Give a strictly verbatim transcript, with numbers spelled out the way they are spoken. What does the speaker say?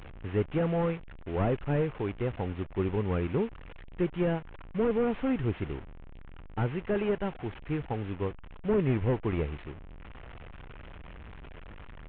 যেতিয়া মই ৱাই-ফাইৰ সৈতে সংযোগ কৰিব নোৱাৰিলোঁ তেতিয়া মই বৰ আচৰিত হৈছিলোঁ। আজিকালি এটা সুস্থিৰ সংযোগত মই নিৰ্ভৰ কৰি আহিছোঁ।